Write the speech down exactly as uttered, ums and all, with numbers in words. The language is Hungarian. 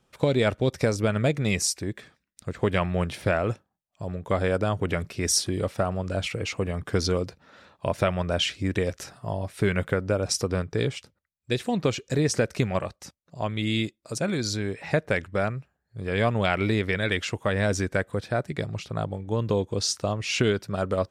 Karrier Podcastben megnéztük, hogy hogyan mondj fel a munkahelyeden, hogyan készülj a felmondásra, és hogyan közöld a felmondás hírét a főnököddel, ezt a döntést. De egy fontos részlet kimaradt, ami az előző hetekben, ugye január lévén elég sokan jelzitek, hogy hát igen, mostanában gondolkoztam, sőt, már be